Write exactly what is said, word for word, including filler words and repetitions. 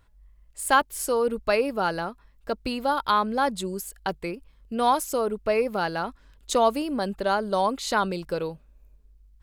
ਸੱਤ ਸੌ ਰੁਪਏ, ਵਾਲਾ ਕਪਿਵਾ ਆਂਵਲਾ ਜੂਸ ਅਤੇ ਨੌਂ ਸੌ ਰੁਪਏ, ਵਾਲਾ ਚੌਵੀਂ ਮੰਤਰਾਂ ਲੌਂਗ ਸ਼ਾਮਿਲ ਕਰੋ